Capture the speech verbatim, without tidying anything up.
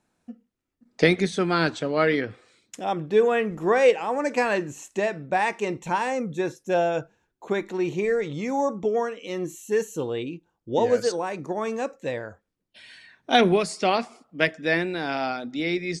Thank you so much. How are you? I'm doing great. I want to kind of step back in time just uh, quickly here. You were born in Sicily. What yes. was it like growing up there? It was tough back then. Uh, the eighties